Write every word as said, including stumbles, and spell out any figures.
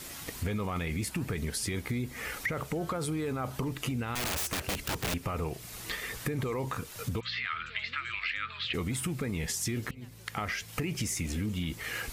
venovanej vystúpeniu z cirkvi, však poukazuje na prudký nárast takýchto prípadov. Tento rok dosiaľ vystavilo žiadosť o vystúpenie z cirkvi až tritisíc ľudí,